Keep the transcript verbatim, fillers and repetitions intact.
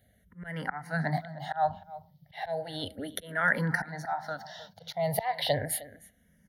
money off of, and, and how how we, we gain our income is off of the transactions